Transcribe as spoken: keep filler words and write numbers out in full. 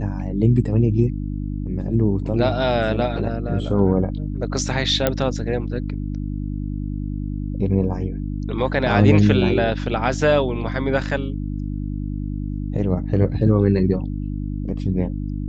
بتاع الليمبي تمانية جيجا لما قال له طلع لا لا لا لا مش هو لا. لا ده قصة حي الشعب بتاعت زكريا متأكد. يا ابن اللعيبة. لما هو كانوا اه يا قاعدين ابن في اللعيبة. ال- في العزا والمحامي دخل. حلوة حلوة حلوة منك دي، ما جاتش في بالي.